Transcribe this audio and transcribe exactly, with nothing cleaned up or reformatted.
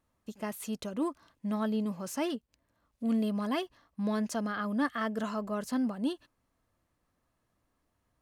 का सिटहरू नलिनुहोस् है। उनले मलाई मञ्चमा आउन आग्रह गर्छन् भनी